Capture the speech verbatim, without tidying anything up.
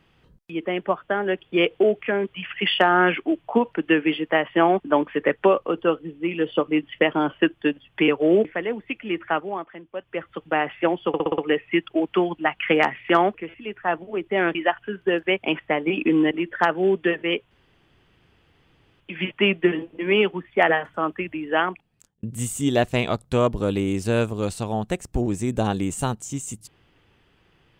Il est important là, qu'il n'y ait aucun défrichage ou coupe de végétation. Donc, c'était pas autorisé là, sur les différents sites du Pérou. Il fallait aussi que les travaux n'entraînent pas de perturbations sur le site autour de la création. Que si les travaux étaient un... Les artistes devaient installer une... Les travaux devaient éviter de nuire aussi à la santé des arbres. D'ici la fin octobre, les œuvres seront exposées dans les sentiers situés